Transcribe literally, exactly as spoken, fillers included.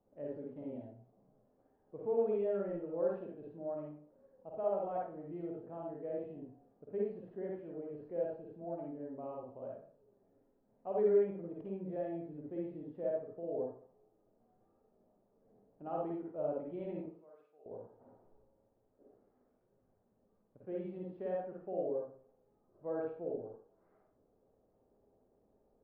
as we can. Before we enter into worship this morning, I thought I'd like to review with the congregation the piece of Scripture we discussed this morning during Bible class. I'll be reading from the King James in Ephesians chapter four, and I'll be uh, beginning with verse four. Ephesians chapter four, verse four.